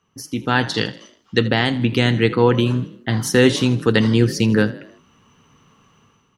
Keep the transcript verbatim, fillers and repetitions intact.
After Smith's departure, the band began recording and searching for the new singer.